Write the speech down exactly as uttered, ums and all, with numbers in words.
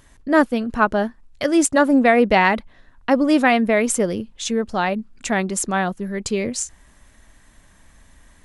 "Nothing, Papa. At least nothing very bad. I believe I am very silly," she replied, trying to smile through her tears.